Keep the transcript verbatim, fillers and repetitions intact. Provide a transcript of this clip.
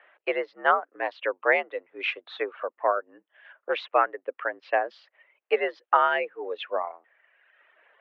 "It is not Master Brandon who should sue for pardon," responded the princess. "It is I who was wrong."